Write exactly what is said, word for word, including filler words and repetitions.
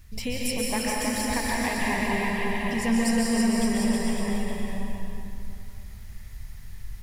Qualitäts- und Wachstumskrafteinheiten dieser Musterkommission.